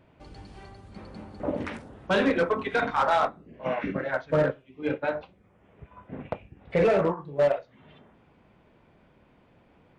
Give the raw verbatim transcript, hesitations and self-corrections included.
Tapi dapat kita khara pada hasilnya juga ya kan? Kita urut dua.